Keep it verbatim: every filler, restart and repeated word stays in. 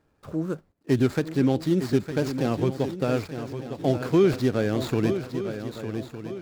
trouve. Et de fait, Clémentine, c'est presque un reportage en creux, je dirais, hein, sur les...